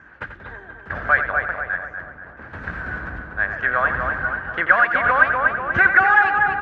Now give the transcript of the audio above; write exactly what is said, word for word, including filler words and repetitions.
Don't fight, don't fight. Nice. Nice. Keep going. Keep going, keep going. Keep going!